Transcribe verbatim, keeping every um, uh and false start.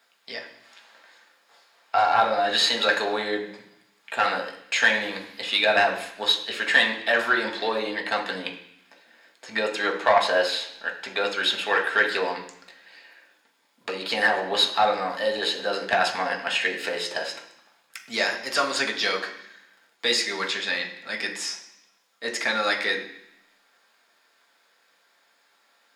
Yeah. I, I don't know. It just seems like a weird kind of training. If you gotta have, well, if you're training every employee in your company to go through a process or to go through some sort of curriculum, but you can't have a whistle. I don't know. It just it doesn't pass my my straight face test. Yeah, it's almost like a joke. Basically, what you're saying, like it's it's kind of like a